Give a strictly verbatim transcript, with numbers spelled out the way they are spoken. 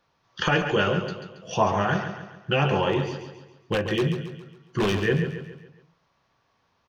Rhaid gweld, chwarae, nad oedd, wedyn, blwyddyn.